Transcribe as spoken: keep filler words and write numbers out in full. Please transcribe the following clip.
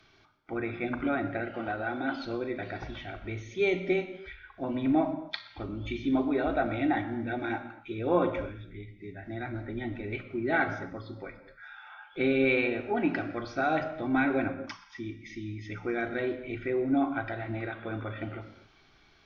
Por ejemplo, entrar con la dama sobre la casilla B siete, o mismo, con muchísimo cuidado también, hay un dama E ocho. Este, las negras no tenían que descuidarse, por supuesto. Eh, única forzada es tomar, bueno, si, si se juega rey F uno, acá las negras pueden, por ejemplo,